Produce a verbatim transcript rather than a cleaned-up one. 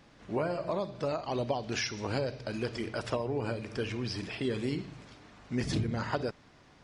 ورد على بعض الشبهات التي أثاروها لتجويز الحيل مثل ما حدث